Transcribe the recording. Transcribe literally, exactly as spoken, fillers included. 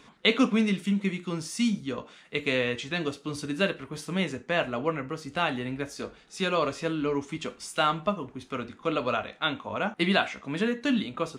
Ecco quindi il film che vi consiglio e che ci tengo a sponsorizzare per questo mese per la Warner Bros. Italia. Ringrazio sia loro sia il loro ufficio stampa con cui spero di collaborare ancora e vi lascio, come già detto, il link qua sotto